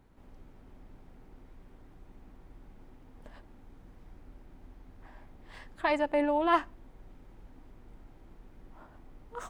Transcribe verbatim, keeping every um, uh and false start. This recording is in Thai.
ใครจะไปรู้ล่ะว่า